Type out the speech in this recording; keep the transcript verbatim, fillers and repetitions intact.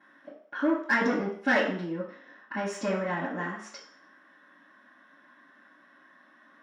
"Hope I didn't frighten you," I stammered out at last.